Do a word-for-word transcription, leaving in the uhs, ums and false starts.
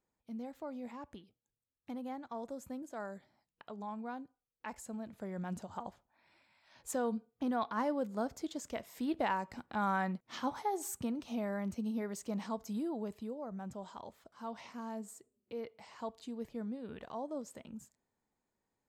and therefore you're happy. And again, all those things are, a long run, excellent for your mental health. So, you know, I would love to just get feedback on how has skincare and taking care of your skin helped you with your mental health? How has it helped you with your mood? All those things.